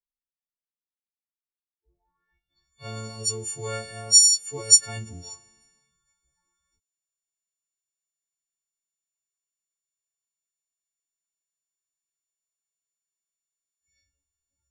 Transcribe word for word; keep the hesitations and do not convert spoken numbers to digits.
Also vorerst, vorerst kein Buch.